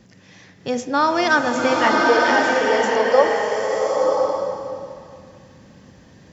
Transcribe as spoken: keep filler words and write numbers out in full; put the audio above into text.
Is Norway on the same latitude as Lesotho?